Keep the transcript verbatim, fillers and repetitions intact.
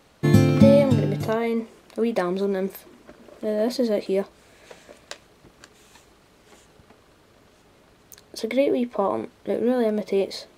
Today I'm going to be tying a wee damsel nymph. Uh, this is it here. It's a great wee pattern, it really imitates